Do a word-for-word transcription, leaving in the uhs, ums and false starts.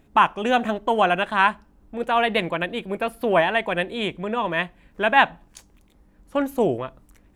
ปักเลื่อมทั้งตัวแล้วนะคะมึงจะเอาอะไรเด่นกว่านั้นอีกมึงจะสวยอะไรกว่านั้นอีกมึงนึกออกไหมแล้วแบบส้นสูงอะ